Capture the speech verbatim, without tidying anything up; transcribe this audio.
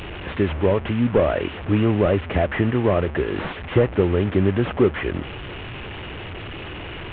This is brought to you by Real Life Captioned Eroticas. Check the link in the description.